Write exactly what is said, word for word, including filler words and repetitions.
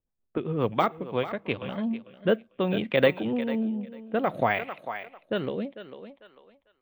tự hưởng bắp với các kiểu nữa. Rất tôi nghĩ cái đấy cũng rất là khỏe, rất là lỗi.